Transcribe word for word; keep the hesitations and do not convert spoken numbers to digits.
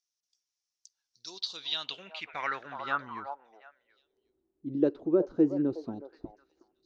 D'autres viendront qui parleront bien mieux. Il la trouva très innocente.